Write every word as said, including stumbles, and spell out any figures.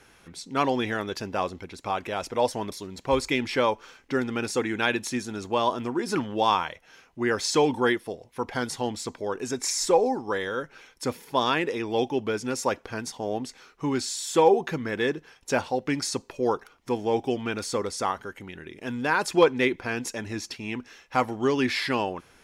Not only here on the ten thousand Pitches podcast, but also on the Saloons post-game show during the Minnesota United season as well. And the reason why we are so grateful for Pence Homes support is it's so rare to find a local business like Pence Homes who is so committed to helping support the local Minnesota soccer community. And that's what Nate Pence and his team have really shown